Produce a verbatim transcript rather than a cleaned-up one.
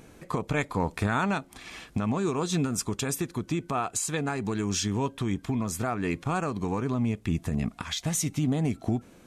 Preko okeana, na moju rođendansku čestitku tipa sve najbolje u životu i puno zdravlja i para, odgovorila mi je pitanjem: a šta si ti meni kup?